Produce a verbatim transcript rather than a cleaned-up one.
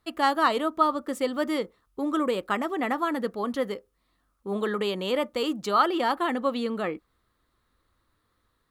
வேலைக்காக ஐரோப்பாவுக்கு செல்வது உங்களுடைய கனவு நனவானது போன்றது. உங்களுடைய நேரத்தை ஜாலியாக அனுபவியுங்கள்.